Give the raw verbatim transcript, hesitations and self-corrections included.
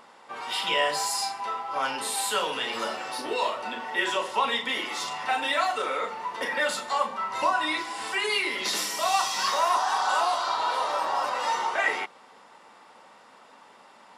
Yes, on so many levels. One is a funny beast, and the other is a bunny feast. Oh, oh, oh. Hey!